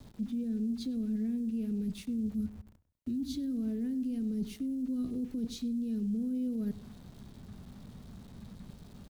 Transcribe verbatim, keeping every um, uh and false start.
juu ya mche wa rangi ya machungwa. Mche wa rangi ya machungwa uko chini ya moyo wa